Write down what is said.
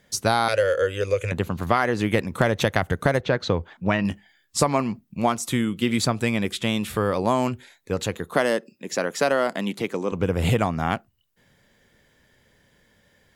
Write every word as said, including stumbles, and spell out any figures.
It's that, or, or you're looking at different providers, you're getting credit check after credit check. So when someone wants to give you something in exchange for a loan, they'll check your credit, et cetera, et cetera, and you take a little bit of a hit on that.